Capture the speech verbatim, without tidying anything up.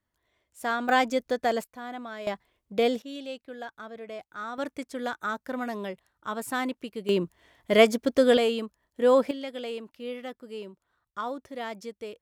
സാമ്രാജ്യത്വ തലസ്ഥാനമായ ഡൽഹിയിലേക്കുള്ള അവരുടെ ആവർത്തിച്ചുള്ള ആക്രമണങ്ങൾ അവസാനിപ്പിക്കുകയും രജ്പുത്തുകളെയും രോഹില്ലകളെയും കീഴടക്കുകയും ഔധ് രാജ്യത്തെ